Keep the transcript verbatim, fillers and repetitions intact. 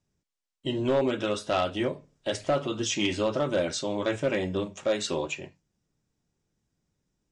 Il nome dello stadio è stato deciso attraverso un referendum fra i soci.